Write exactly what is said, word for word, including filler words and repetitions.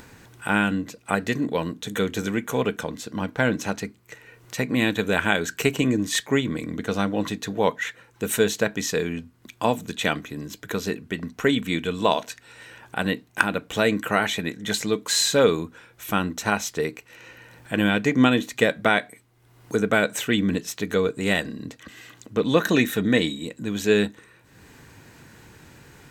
and I didn't want to go to the Recorder concert. My parents had to take me out of their house kicking and screaming because I wanted to watch the first episode of The Champions, because it had been previewed a lot and it had a plane crash and it just looked so fantastic. Anyway, I did manage to get back with about three minutes to go at the end. But luckily for me, there was a